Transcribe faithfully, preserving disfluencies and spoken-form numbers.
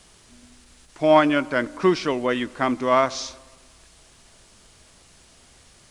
poignant and crucial way you come to us.